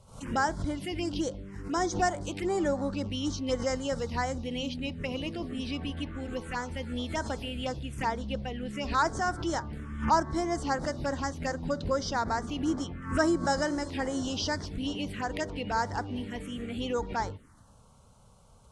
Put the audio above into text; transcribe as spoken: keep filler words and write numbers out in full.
एक बार फिर से देखिए, मंच पर इतने लोगों के बीच निर्दलीय विधायक दिनेश ने पहले तो बीजेपी की पूर्व सांसद नीता पटेरिया की साड़ी के पल्लू से हाथ साफ किया और फिर इस हरकत पर हंसकर खुद को शाबाशी भी दी। वहीं बगल में खड़े ये शख्स भी इस हरकत के बाद अपनी हंसी नहीं रोक पाए।